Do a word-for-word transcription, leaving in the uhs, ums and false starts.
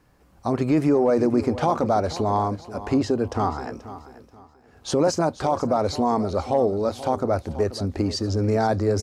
I want to give you a way that we can talk about Islam a piece at a time. So let's not talk about Islam as a whole, let's talk about the bits and pieces and the ideas